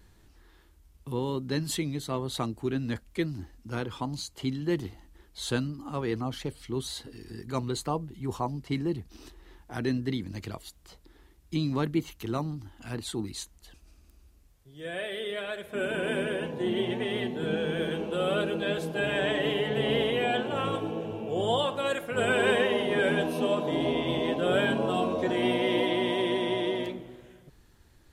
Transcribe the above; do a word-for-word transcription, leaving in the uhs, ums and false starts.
Og den synges av sangkoret Nøkken, der Hans Tiller, sønn av en av Skjeflos gamle stab, Johan Tiller, er den drivende kraft. Ingvar Birkeland er solist. Jeg er født i vidundernes deilige land, og er fløyet så viden omkring.